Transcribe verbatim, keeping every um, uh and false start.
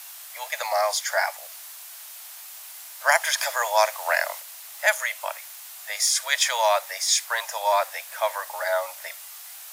you look at the miles traveled. The Raptors cover a lot of ground. Everybody. They switch a lot, they sprint a lot, they cover ground, they